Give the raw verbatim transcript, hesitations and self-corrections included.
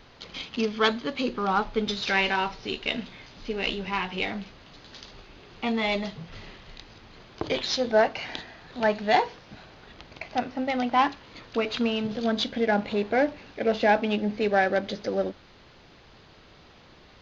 You've rubbed the paper off, then just dry it off so you can see what you have here. And then it should look like this, something like that, which means once you put it on paper, it'll show up and you can see where I rubbed just a little